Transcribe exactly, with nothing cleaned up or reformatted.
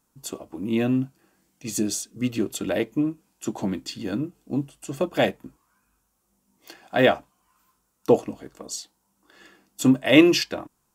zu abonnieren, dieses Video zu liken, zu kommentieren und zu verbreiten. Ah ja, doch noch etwas. Zum Einstand